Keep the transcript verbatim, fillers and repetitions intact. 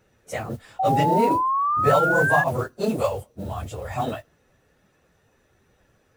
Of the new Bell Revolver Evo modular helmet.